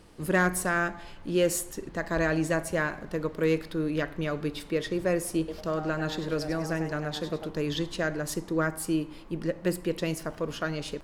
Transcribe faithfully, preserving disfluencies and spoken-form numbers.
wraca, jest taka realizacja tego projektu, jak miał być w pierwszej wersji. To dla naszych rozwiązań, dla naszego tutaj życia, dla sytuacji i bezpieczeństwa poruszania się